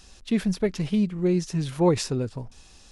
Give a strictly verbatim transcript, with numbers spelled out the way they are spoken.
Chief Inspector Heat raised his voice a little.